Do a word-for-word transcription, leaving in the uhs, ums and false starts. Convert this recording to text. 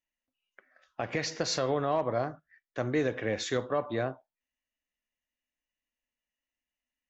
Aquesta segona obra, també de creació pròpia,